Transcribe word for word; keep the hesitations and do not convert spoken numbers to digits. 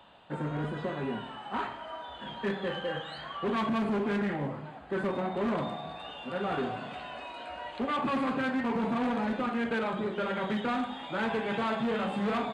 Esa parece sola ya. ¡Ah! Un aplauso técnico, que eso con color, en el área. Un aplauso técnico, por favor, ahí también de la, de la capital, la gente que está aquí en la ciudad.